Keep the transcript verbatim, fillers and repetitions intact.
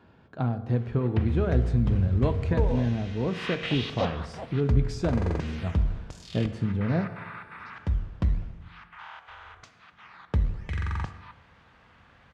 아, 대표곡이죠. 엘튼 존의 로켓맨하고 Sacrifice. 이걸 믹스한 곡입니다. 엘튼 존의